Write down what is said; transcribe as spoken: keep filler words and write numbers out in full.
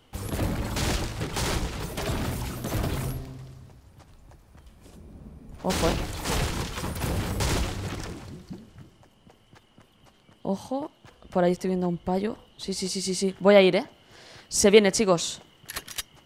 Ojo, eh. Ojo. Por ahí estoy viendo un payo. Sí, sí, sí, sí, sí. Voy a ir, eh. Se viene, chicos.